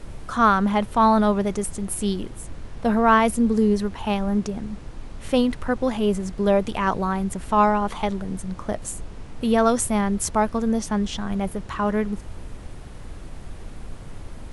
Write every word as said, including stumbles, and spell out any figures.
Calm had fallen over the distant seas. The horizon blues were pale and dim. Faint purple hazes blurred the outlines of far-off headlands and cliffs. The yellow sand sparkled in the sunshine as if powdered with